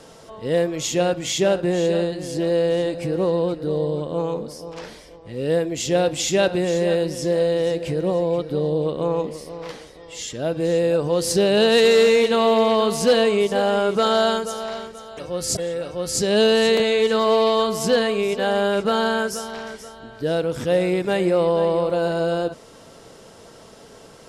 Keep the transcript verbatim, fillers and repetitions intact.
امشب شب ذکر و دعاست، امشب شب ذکر و دعاست، شب حسین و زینب است، حسین و زینب است در خیمه یارب.